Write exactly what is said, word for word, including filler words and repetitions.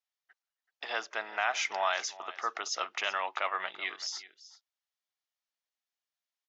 It has been nationalized for the purpose of general government use.